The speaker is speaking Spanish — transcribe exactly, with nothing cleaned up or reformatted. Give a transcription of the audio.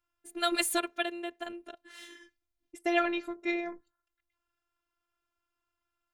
no me sorprende tanto. Estaría un hijo que